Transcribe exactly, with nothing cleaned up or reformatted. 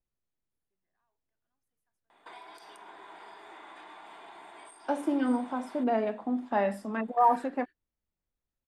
Assim, eu não faço ideia, confesso, mas eu acho que é